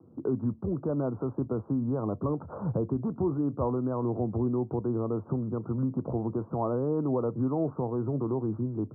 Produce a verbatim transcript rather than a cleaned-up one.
du Pont-Canal. Ça s'est passé hier. La plainte a été déposée par le maire Laurent Bruno pour dégradation de biens publics et provocation à la haine ou à la violence en raison de l'origine.